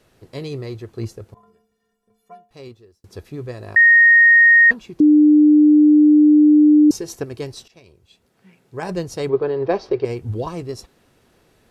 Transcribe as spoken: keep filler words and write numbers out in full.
in any major police department. The front page is, it's a few bad apples. Why don't you system against change, right, rather than say we're going to investigate why this